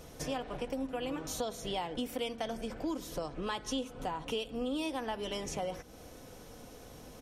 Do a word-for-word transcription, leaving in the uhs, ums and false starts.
Porque este es un problema social y frente a los discursos machistas que niegan la violencia de género,